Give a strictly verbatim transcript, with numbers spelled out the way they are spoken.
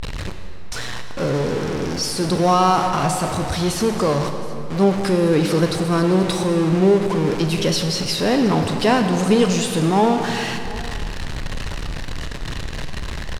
euh, ce droit à s'approprier son corps. Donc euh, il faudrait trouver un autre mot que éducation sexuelle, mais en tout cas d'ouvrir justement